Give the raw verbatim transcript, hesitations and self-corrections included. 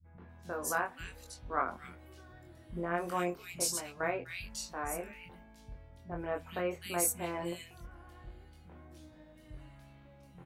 So left, left, wrong. Now I'm going to take my right side. I'm going to place my pin